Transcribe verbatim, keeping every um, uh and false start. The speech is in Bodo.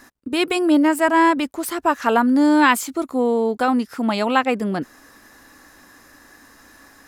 बे बेंक मेनेजारआ बेखौ साफा खालामनो आसिफोरखौ गावनि खोमायाव लागायदोंमोन।